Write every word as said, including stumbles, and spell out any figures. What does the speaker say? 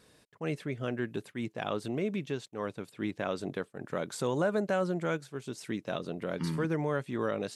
twenty-three hundred to three thousand, maybe just north of three thousand different drugs. So eleven thousand drugs versus three thousand drugs. Mm. Furthermore, if you were on a